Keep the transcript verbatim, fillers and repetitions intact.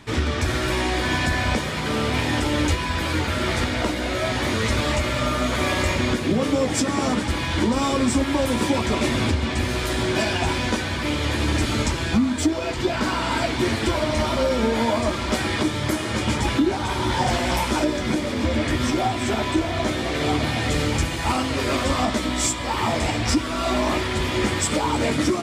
One more time, loud as a motherfucker. Yeah. To a guy before. Yeah, it's just a girl. I'm gonna start a crew, start a crew.